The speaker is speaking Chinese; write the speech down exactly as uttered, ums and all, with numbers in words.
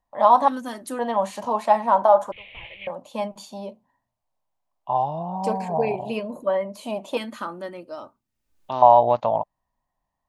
然后他们在就是那种石头山上到处都画的那种天梯，就是为哦。灵魂去天堂的那个。哦，我懂了。